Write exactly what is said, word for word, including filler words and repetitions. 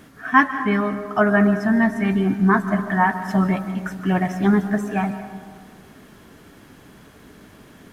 Hadfield organizó una serie "Masterclass" sobre exploración espacial.